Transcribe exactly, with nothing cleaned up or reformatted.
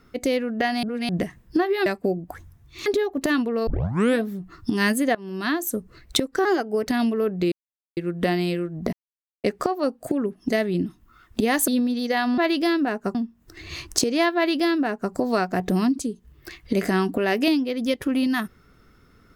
eterudda ne lunedda nabyo kuggwe anti okutambula obwevu nga nzira mu maaso kyokka nga gw'otambula odde erudda n'erudda ekkovu ekkulu lya bino lyayimiriramu baligamba akakovu kye lyava ligamba akakovu akato nti leka nkulage engeri gye tulina